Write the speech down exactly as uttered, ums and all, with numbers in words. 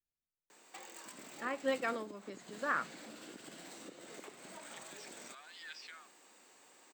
Ai, que legal, não vou pesquisar.